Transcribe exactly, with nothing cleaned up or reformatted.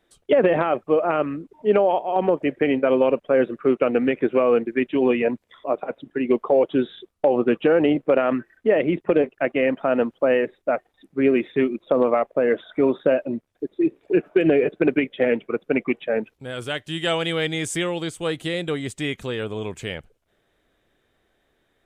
Yeah, they have. But, um, you know, I'm of the opinion that a lot of players improved under Mick as well individually, and I've had some pretty good coaches over the journey. But, um, yeah, he's put a, a game plan in place that's really suited some of our players' skill set, and it's, it's it's been a it's been a big change, but it's been a good change. Now, Zach, do you go anywhere near Cyril this weekend, or you steer clear of the Little Champ?